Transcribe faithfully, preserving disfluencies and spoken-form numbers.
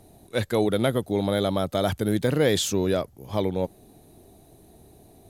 ehkä uuden näkökulman elämään tai lähtenyt itse reissuun ja halunnut